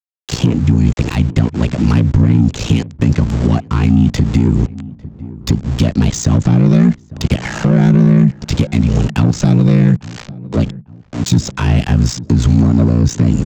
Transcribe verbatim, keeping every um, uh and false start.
can't do anything. I don't, like, my brain can't think of what I need to do to get myself out of there, to get her out of there, to get anyone else out of there. Like, it's just, I, I was, it was one of those things.